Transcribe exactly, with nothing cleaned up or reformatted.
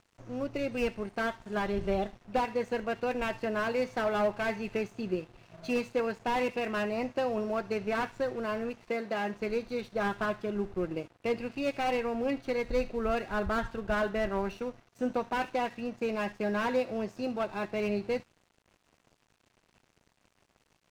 Nu trebuie purtat la revers, doar de sărbători naționale sau la ocazii festive, ci este o stare permanentă, un mod de viață, un anumit fel de a înțelege și de a face lucrurile. Pentru fiecare român, cele trei culori, albastru, galben, roșu, sunt o parte a ființei naționale, un simbol al perenității